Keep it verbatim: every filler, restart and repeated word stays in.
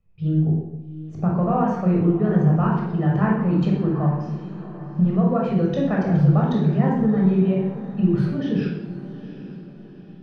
Pingu. Spakowała swoje ulubione zabawki, latarkę i ciepły koc. Nie mogła się doczekać, aż zobaczy gwiazdy na niebie i usłyszy